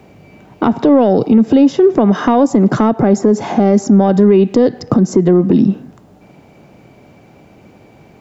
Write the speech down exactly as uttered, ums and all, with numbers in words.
After all, inflation from house and car prices has moderated considerably.